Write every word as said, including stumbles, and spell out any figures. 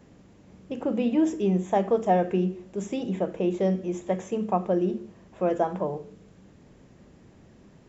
it could be used in psychotherapy to see if a patient is flexing properly for example